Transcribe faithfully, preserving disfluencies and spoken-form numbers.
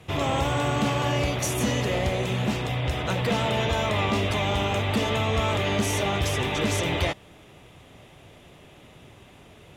Likes today. I got an alarm clock and a lot of socks and dressing gown.